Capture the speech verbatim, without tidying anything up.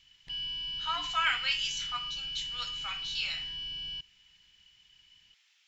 How far away is Hawkinge Road from here?